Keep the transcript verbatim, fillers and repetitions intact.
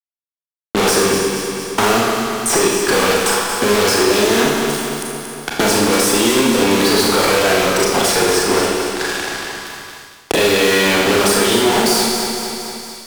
Ah, sí, correcto. Es brasileña, nació en Brasil, donde hizo su carrera en artes marciales igual. Eh, bueno, seguimos.